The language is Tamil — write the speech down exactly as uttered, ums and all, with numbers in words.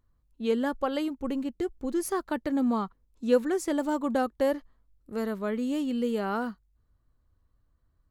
எல்லா பல்லையும் புடுங்கிட்டு புதுசா கட்டணுமா? எவ்ளோ செலவாகும் டாக்டர்? வேற வழியே இல்லையா?